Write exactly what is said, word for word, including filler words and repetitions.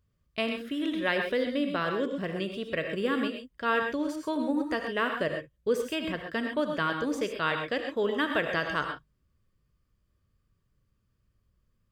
Enfield rifle में बारूद भरने की प्रक्रिया में कारतूस को मुंह तक लाकर उसके ढक्कन को दांतों से काटकर खोलना पड़ता था।